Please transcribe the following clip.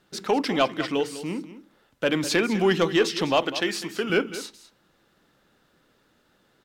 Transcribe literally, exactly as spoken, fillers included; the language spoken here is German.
das Coaching abgeschlossen, bei demselben, wo ich auch jetzt schon war, bei Jason Phillips.